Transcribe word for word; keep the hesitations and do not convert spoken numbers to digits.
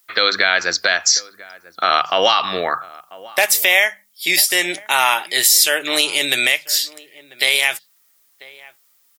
those guys as bets uh, a lot more. That's fair. Houston uh, is certainly in the mix. They have